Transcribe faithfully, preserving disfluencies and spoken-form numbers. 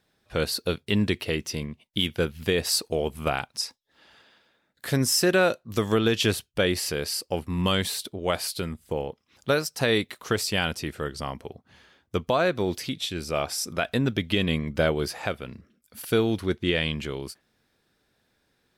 purpose of indicating either this or that. Consider the religious basis of most Western thought. Let's take Christianity, for example. The Bible teaches us that in the beginning there was heaven, filled with the angels.